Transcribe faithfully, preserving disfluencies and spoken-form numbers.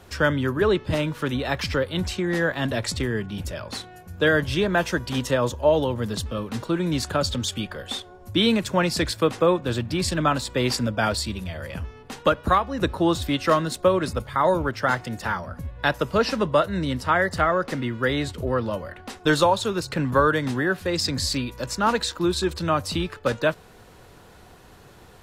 trim, you're really paying for the extra interior and exterior details. There are geometric details all over this boat, including these custom speakers. Being a twenty-six foot boat, there's a decent amount of space in the bow seating area. But probably the coolest feature on this boat is the power retracting tower. At the push of a button, the entire tower can be raised or lowered. There's also this converting rear-facing seat that's not exclusive to Nautique, but definitely